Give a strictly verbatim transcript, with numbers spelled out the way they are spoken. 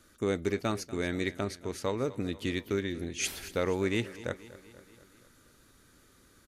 британского и американского солдата на территории, значит, Второго рейха, так